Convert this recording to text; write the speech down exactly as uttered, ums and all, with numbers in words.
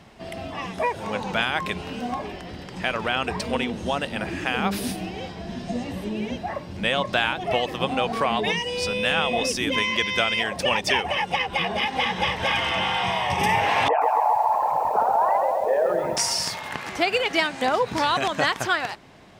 Went back and had a round at twenty-one and a half. Nailed that, both of them, no problem. So now we'll see if they can get it done here in twenty-two. Taking it down, no problem that time.